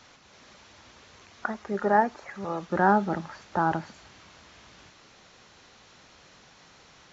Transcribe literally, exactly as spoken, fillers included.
Как играть в Бравл Старс?